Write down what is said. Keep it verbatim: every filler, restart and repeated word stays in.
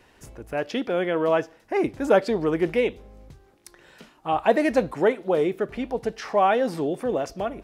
that's that cheap, and they're gonna realize, hey, this is actually a really good game. Uh, I think it's a great way for people to try Azul for less money.